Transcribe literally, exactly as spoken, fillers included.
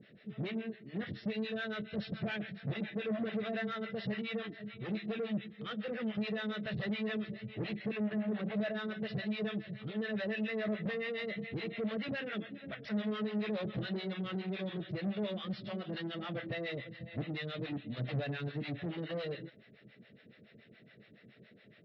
من نفس إلى تصفى ولكلهم مدبرانة شريرا ولكلهم آഗ്രഹം തീരാത്ത ശരീരം ഒരിക്കലും തന്നെ മതിവരാത്ത ശരീരം അങ്ങനെ വരല്ലേ റബ്ബേ എനിക്ക് മതിവരണം ഭക്ഷണമാണെങ്കിലോ പാനീയമാണെങ്കിലോ എന്തോ ആസ്വാദനങ്ങളാവട്ടെ ദുനിയാവിൽ മതിവരാതിരിക്കുന്നത്